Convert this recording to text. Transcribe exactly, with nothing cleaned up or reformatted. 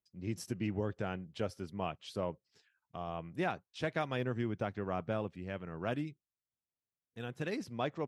needs to be worked on just as much. So, um, yeah, check out my interview with Doctor Rob Bell if you haven't already. And on today's Micro